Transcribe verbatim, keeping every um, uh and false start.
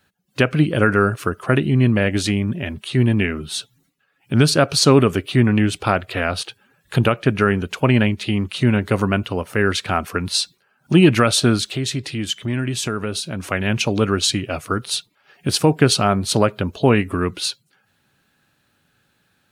deputy editor for Credit Union Magazine and C U N A News. In this episode of the C U N A News podcast, conducted during the twenty nineteen C U N A Governmental Affairs Conference, Lee addresses K C T's community service and financial literacy efforts, its focus on select employee groups,